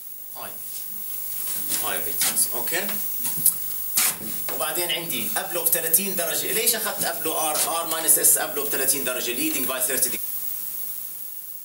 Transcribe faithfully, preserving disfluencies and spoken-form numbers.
هاي هاي ريتنس اوكي. وبعدين عندي قبله ب ثلاثين درجه. ليش اخذت قبله ار ار ماينس اس قبله ب ثلاثين درجه leading by thirty